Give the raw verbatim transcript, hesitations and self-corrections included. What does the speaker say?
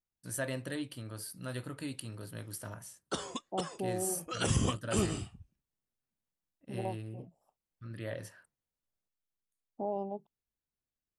Estaría entre Vikingos. No, yo creo que Vikingos me gusta más, que es Ojo, la otra serie. Eh, gracias. pondría esa. Bueno,